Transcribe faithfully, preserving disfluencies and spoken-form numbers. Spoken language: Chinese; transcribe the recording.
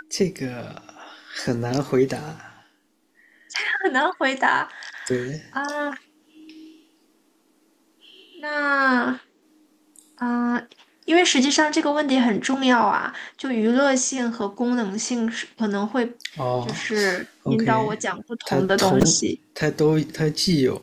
这个很难回答。很难回答对啊。那啊、呃，因为实际上这个问题很重要啊，就娱乐性和功能性是可能会哦就是引导，OK，我讲不它同的东同西。它都它既有